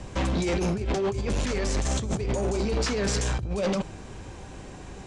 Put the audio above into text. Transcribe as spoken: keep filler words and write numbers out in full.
Yeah, to whip away your fears, to whip away your tears. When